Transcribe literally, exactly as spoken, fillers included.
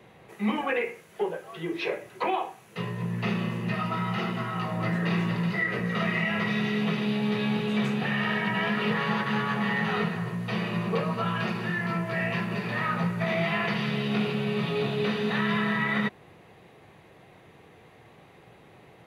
Moving it for the future. Come on.